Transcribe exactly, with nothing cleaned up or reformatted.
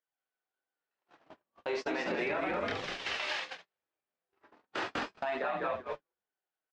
Place them in the video. Find out.